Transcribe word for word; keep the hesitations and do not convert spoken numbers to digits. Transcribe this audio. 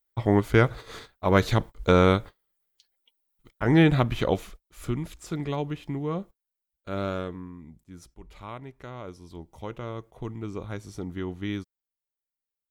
ungefähr. Aber ich habe, äh, Angeln habe ich auf fünfzehn, glaube ich, nur. Ähm, dieses Botanica, also so Kräuterkunde, so heißt es in WoW,